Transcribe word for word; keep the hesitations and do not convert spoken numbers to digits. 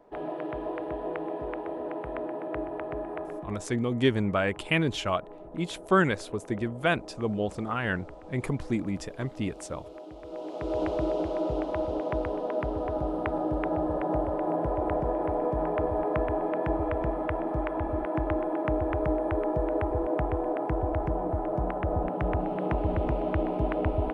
On a signal given by a cannon shot, each furnace was to give vent to the molten iron and completely to empty itself.